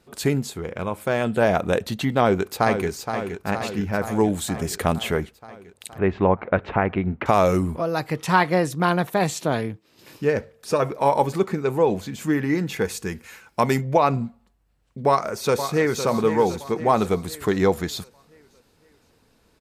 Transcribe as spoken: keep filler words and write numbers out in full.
looked into it and I found out that, did you know that taggers actually have rules in this country? There's like a tagging code. Well, like a tagger's manifesto. Yeah, so I, I was looking at the rules. It's really interesting. I mean, one, one so here are some of the rules, but one of them was pretty obvious.